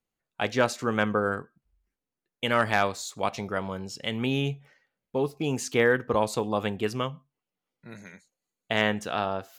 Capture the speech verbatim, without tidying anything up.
I just remember in our house watching Gremlins and me both being scared, but also loving Gizmo. Mm-hmm. And uh,